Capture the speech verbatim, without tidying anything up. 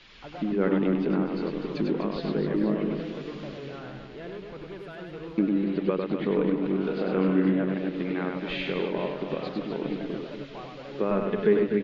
He's already introduced himself to us today and morning. He needs the bus control includes, as I don't really have anything now to show off the bus control includes. But if they